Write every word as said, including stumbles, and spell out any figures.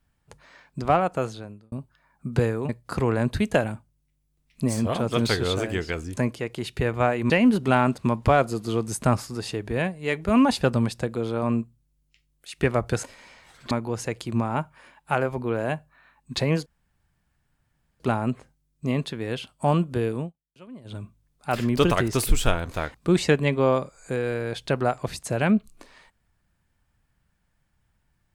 Dwa lata z rzędu był królem Twittera. Nie Co? wiem, czy o tym Dlaczego? Z jakiej okazji? Ten, jaki śpiewa. I James Blunt ma bardzo dużo dystansu do siebie i jakby on ma świadomość tego, że on śpiewa piosenkę, ma głos jaki ma, ale w ogóle James Blunt, nie wiem czy wiesz, on był żołnierzem armii to brytyjskiej. To tak, to słyszałem, tak. Był średniego y, szczebla oficerem